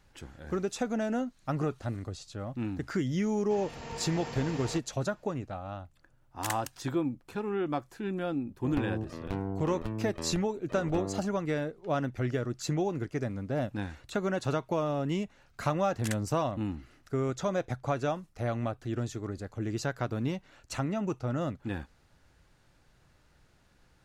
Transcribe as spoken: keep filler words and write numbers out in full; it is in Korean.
그렇죠. 예. 그런데 최근에는 안 그렇다는 것이죠. 음. 그 이유로 지목되는 것이 저작권이다. 아, 지금 캐롤을 막 틀면 돈을 내야 됐어요. 그렇게 지목, 일단 뭐 사실관계와는 별개로 지목은 그렇게 됐는데, 네. 최근에 저작권이 강화되면서, 음. 그 처음에 백화점, 대형마트 이런 식으로 이제 걸리기 시작하더니 작년부터는, 네.